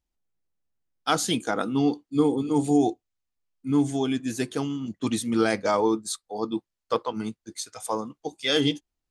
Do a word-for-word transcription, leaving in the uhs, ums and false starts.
Assim, cara, não, não, não vou, não vou lhe dizer que é um turismo ilegal, eu discordo totalmente do que você está falando, porque a gente